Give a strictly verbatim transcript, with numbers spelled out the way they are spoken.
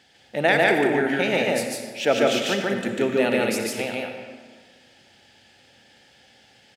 And afterward your hands shall be strengthened to go down against the camp.